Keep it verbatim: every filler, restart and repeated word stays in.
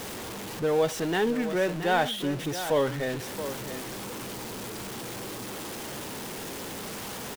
There was an angry red gash in his forehead.